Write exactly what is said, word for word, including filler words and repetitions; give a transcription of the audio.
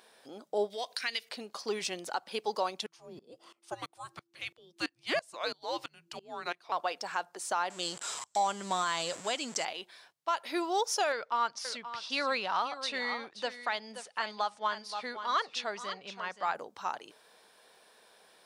Or what kind of conclusions are people going to draw from a group of people that, yes, I love and adore and I can't wait to have beside me on my wedding day, but who also aren't superior, aren't superior to, to the friends, the friends and loved ones and loved who ones aren't who chosen aren't in chosen. my bridal party?